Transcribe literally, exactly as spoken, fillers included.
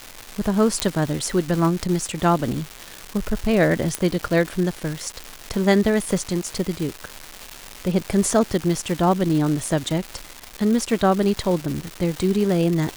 with a host of others who had belonged to Mister Daubeny, were prepared, as they declared from the first, to lend their assistance to the Duke. They had consulted Mister Daubeny on the subject, and Mister Daubeny told them that their duty lay in that